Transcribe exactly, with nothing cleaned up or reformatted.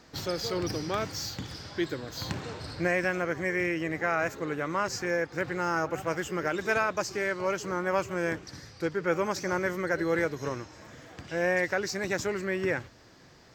Σας σε όλο το μάτς, πείτε μας. Ναι, ήταν ένα παιχνίδι γενικά εύκολο για μας. Πρέπει να προσπαθήσουμε καλύτερα, μπας και μπορέσουμε να ανεβάσουμε το επίπεδό μας και να ανέβουμε κατηγορία του χρόνου. Ε, καλή συνέχεια σε όλους, με υγεία.